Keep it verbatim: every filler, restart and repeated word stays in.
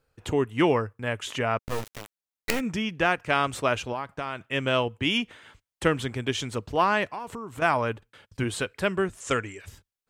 toward your next job. Indeed.com slash locked on MLB. Terms and conditions apply. Offer valid through September thirtieth.